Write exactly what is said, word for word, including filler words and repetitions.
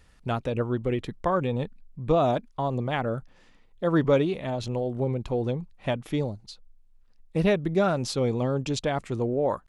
Not that everybody took part in it, but on the matter, everybody, as an old woman told him, had feelings. It had begun, so he learned, just after the war,